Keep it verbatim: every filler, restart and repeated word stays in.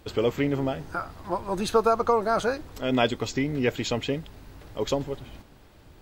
Dat spelen ook vrienden van mij. Ja, want wie speelt daar bij Koninklijke A C? Uh, Nigel Castien, Jeffrey Samsin. Ook Zandvoorters.